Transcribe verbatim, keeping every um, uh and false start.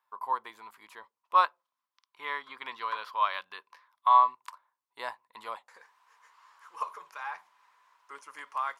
record these in the future. But here, you can enjoy this while I edit it. Um, yeah, enjoy. Welcome back. Booth Review Podcast.